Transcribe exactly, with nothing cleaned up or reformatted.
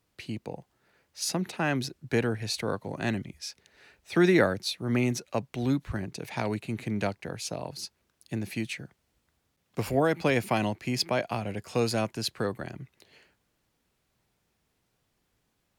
people, sometimes bitter historical enemies, through the arts remains a blueprint of how we can conduct ourselves in the future. Before I play a final piece by Ada to close out this program,